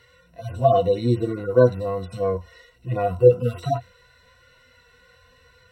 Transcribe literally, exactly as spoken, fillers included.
as well. They use them in the red zone, so, you know, those